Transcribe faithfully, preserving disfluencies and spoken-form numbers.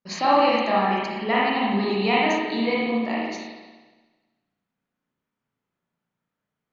Los audios estaban hechos láminas muy livianas y de puntajes.